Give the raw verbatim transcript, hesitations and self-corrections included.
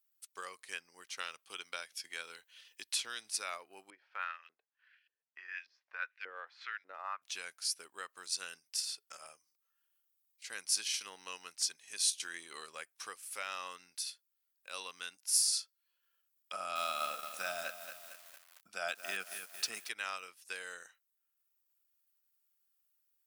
broken. We're trying to put him back together. It turns out what we found is that there are certain objects that represent um, transitional moments in history, or like profound elements uh, that that if taken out of their